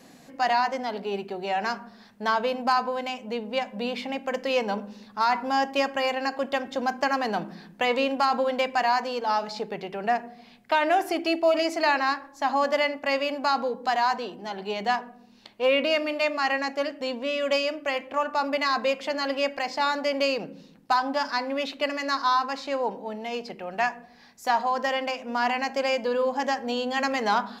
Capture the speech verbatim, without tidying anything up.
പരാതി നൽകിയിരിക്കുകയാണ്. നവീൻ ബാബുവിനെ ദിവ്യ ഭീഷണിപ്പെടുത്തിയെന്നും ആത്മഹത്യാ പ്രേരണ കുറ്റം ചുമത്തണമെന്നും പ്രവീൺ ബാബുവിന്റെ പരാതിയിൽ ആവശ്യപ്പെട്ടിട്ടുണ്ട്. കണ്ണൂർ സിറ്റി പോലീസിലാണ് സഹോദരൻ പ്രവീൺ ബാബു പരാതി നൽകിയത്. എ ഡി എമ്മിന്റെ മരണത്തിൽ ദിവ്യയുടെയും പെട്രോൾ പമ്പിന് അപേക്ഷ നൽകിയ പ്രശാന്തിന്റെയും പങ്ക് അന്വേഷിക്കണമെന്ന ആവശ്യവും ഉന്നയിച്ചിട്ടുണ്ട്. സഹോദരന്റെ മരണത്തിലെ ദുരൂഹത നീങ്ങണമെന്ന്